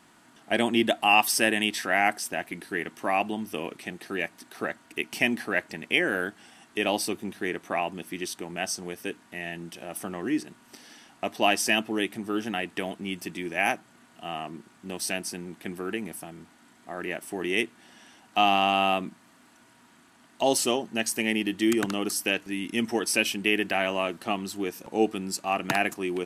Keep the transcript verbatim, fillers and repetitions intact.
I don't need to offset any tracks. That can create a problem, though it can correct correct it can correct an error. It also can create a problem if you just go messing with it and uh, for no reason. Apply sample rate conversion. I don't need to do that. Um, no sense in converting if I'm already at forty-eight. Um, also, next thing I need to do, you'll notice that the import session data dialog comes with, opens automatically with